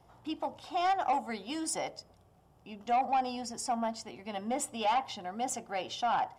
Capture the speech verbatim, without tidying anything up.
people can overuse it. You don't want to use it so much that you're going to miss the action or miss a great shot.